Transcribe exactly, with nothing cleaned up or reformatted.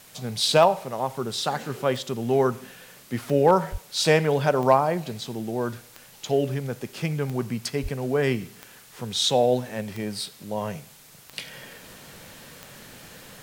himself and offered a sacrifice to the Lord before Samuel had arrived, and so the Lord told him that the kingdom would be taken away from Saul and his line.